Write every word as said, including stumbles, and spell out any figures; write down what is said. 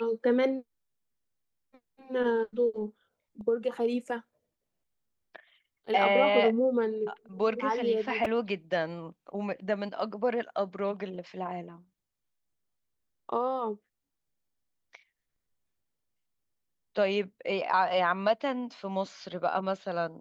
وكمان برضه برج خليفة. الأبراج آه عمومًا برج العالية خليفة دي. حلو جدا، وده من أكبر الأبراج اللي في العالم. آه. طيب إيه ع- عامة في مصر بقى مثلا